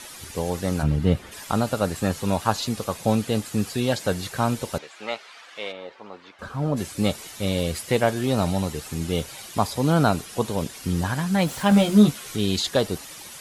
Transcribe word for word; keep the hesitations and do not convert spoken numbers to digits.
当然なので、あなたがですね、その発信とかコンテンツに費やした時間とかですね、えー、その時間をですね、えー、捨てられるようなものですんで、まあそのようなことにならないために、えー、しっかりと